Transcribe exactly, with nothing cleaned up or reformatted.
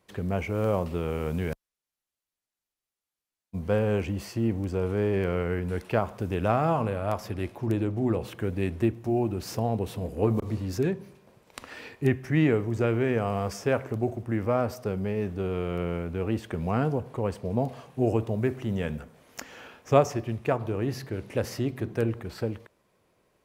risque majeur de nuages. Beige, ici, vous avez une carte des lares. Les lares, c'est les coulées de boue lorsque des dépôts de cendres sont remobilisés. Et puis, vous avez un cercle beaucoup plus vaste, mais de, de risque moindre, correspondant aux retombées pliniennes. Ça, c'est une carte de risque classique, telle que celle